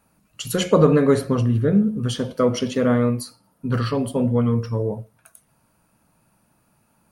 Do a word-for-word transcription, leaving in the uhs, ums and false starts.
"Czy coś podobnego jest możliwym?" wyszeptał, przecierając drżącą dłonią czoło.